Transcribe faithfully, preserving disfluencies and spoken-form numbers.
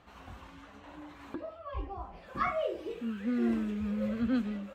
Oh my god! I mean,